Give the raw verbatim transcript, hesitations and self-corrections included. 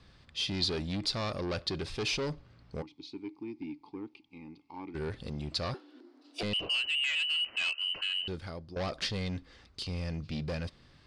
She's a Utah elected official, more specifically the clerk and auditor in Utah, and of how blockchain can be beneficial